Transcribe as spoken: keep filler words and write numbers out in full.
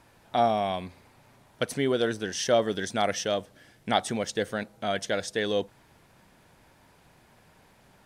Um, but to me, whether there's, there's a shove or there's not a shove, not too much different. Uh, just got to stay low.